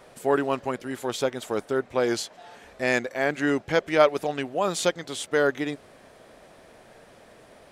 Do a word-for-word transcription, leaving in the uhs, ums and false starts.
forty-one point three four seconds for a third place. And Andrew Pepiot with only one second to spare, getting